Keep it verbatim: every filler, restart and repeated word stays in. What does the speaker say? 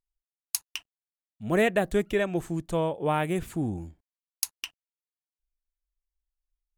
Murenda twikire mubuto wa gibu.